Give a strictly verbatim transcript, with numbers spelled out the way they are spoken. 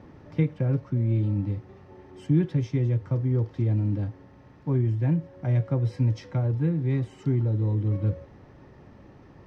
Tekrar kuyuya indi. Suyu taşıyacak kabı yoktu yanında. O yüzden ayakkabısını çıkardı ve suyla doldurdu.